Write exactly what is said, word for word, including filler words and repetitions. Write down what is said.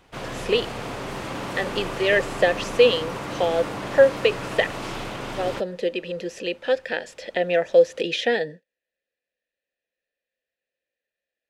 sleep. And is there such thing called perfect sex? Welcome to Deep Into Sleep podcast. I'm your host, Yishan.